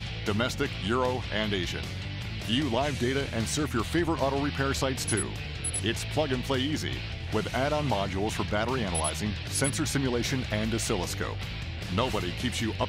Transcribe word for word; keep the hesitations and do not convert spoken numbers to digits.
domestic, Euro, and Asian. View live data and surf your favorite auto repair sites too. It's plug and play easy with add-on modules for battery analyzing, sensor simulation, and oscilloscope. Nobody keeps you up